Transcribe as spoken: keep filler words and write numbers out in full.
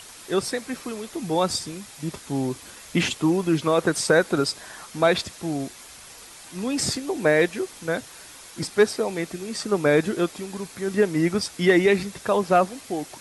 eu sempre fui muito bom assim, de tipo, estudos, notas, etcétera. Mas, tipo, no ensino médio, né? Especialmente no ensino médio, eu tinha um grupinho de amigos e aí a gente causava um pouco.